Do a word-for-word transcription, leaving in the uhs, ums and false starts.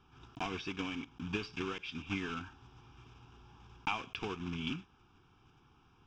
obviously going this direction here out toward me.